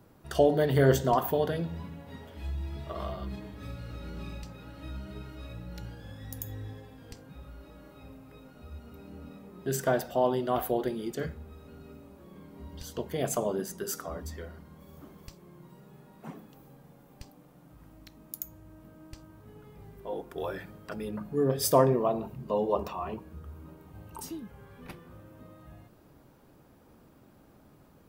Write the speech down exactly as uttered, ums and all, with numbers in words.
Tolman here is not folding. Um, this guy's probably not folding either. Just looking at some of these discards here. Oh boy, I mean, we're starting to run low on time.